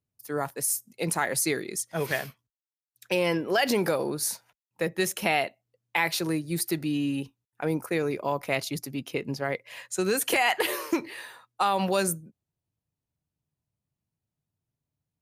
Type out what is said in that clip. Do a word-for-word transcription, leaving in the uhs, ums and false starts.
throughout this entire series. Okay. And legend goes that this cat actually used to be, I mean, clearly all cats used to be kittens, right? So this cat um, was